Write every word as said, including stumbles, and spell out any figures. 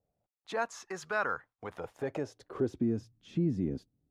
Jets is better with the thickest, crispiest, cheesiest,